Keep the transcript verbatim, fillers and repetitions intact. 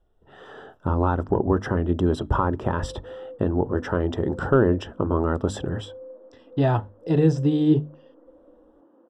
A lot of what we're trying to do as a podcast and what we're trying to encourage among our listeners. Yeah, it is the